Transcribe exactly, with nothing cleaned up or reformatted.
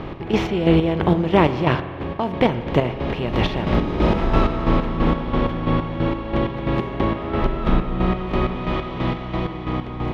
i serien om Raja av Bente Pedersen.